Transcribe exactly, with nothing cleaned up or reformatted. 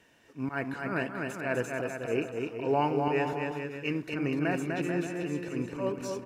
my current status update, along with incoming messages, incoming posts,